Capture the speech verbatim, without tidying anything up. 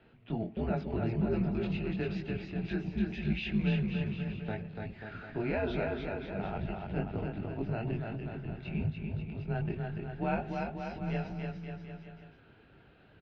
To u nas podejmowanych gości litewskich uczestniczyliśmy w takich wojażach do poznanych ludzi, poznanych władz miast.